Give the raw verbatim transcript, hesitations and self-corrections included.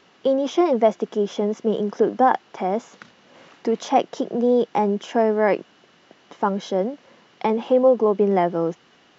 Initial investigations may include blood tests to check kidney and thyroid function and haemoglobin levels.